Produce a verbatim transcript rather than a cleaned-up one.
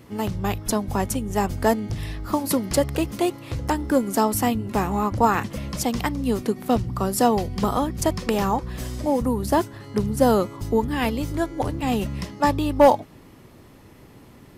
lành mạnh trong quá trình giảm cân, không dùng chất kích thích, tăng cường rau xanh và hoa quả, tránh ăn nhiều thực phẩm có dầu, mỡ, chất béo, ngủ đủ giấc, đúng giờ, uống hai lít nước mỗi ngày và đi bộ